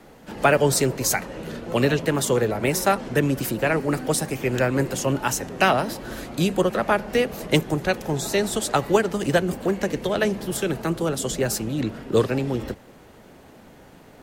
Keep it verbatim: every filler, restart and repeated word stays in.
para concientizar, poner el tema sobre la mesa, desmitificar algunas cosas que generalmente son aceptadas y, por otra parte, encontrar consensos, acuerdos y darnos cuenta que todas las instituciones, tanto de la sociedad civil, los organismos internacionales,